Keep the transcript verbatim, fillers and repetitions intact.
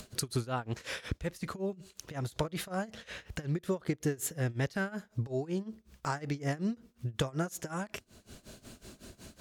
sozusagen. PepsiCo, wir haben Spotify, dann Mittwoch gibt es äh, Meta, Boeing, I B M, Donnerstag,